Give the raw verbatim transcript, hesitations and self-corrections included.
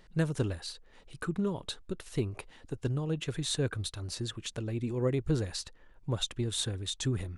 Nevertheless, he could not but think that the knowledge of his circumstances which the lady already possessed must be of service to him.